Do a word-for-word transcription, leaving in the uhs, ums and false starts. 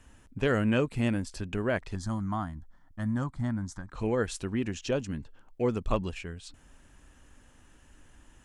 There are no canons to direct his own mind, and no canons that coerce the reader's judgment or the publisher's.